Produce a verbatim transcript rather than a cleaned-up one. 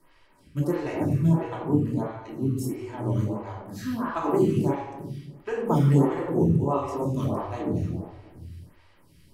มันจะแหลมมากบางรุ่นนะครับเป็นรุ่นสี่ห้าร้อยครับปรากฏว่าอย่างนี้ครับเรื่องความเร็วไม่ต้องห่วงเพราะว่าวิศวกรทำได้อยู่แล้ว